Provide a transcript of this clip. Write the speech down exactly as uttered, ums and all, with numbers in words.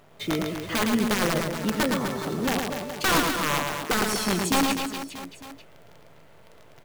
时，他遇到了一个老朋友，正好要去接。